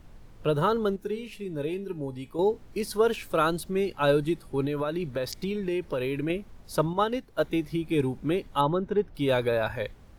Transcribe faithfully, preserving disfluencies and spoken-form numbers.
प्रधानमंत्री श्री नरेंद्र मोदी को इस वर्ष फ्रांस में आयोजित होने वाली बैस्टिल डे परेड में सम्मानित अतिथि के रूप में आमंत्रित किया गया है।